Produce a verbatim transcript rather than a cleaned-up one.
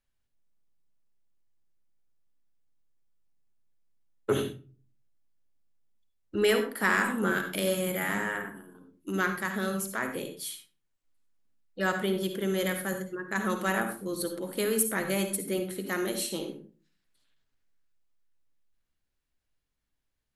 Meu karma era macarrão e espaguete. Eu aprendi primeiro a fazer macarrão parafuso, porque o espaguete você tem que ficar mexendo.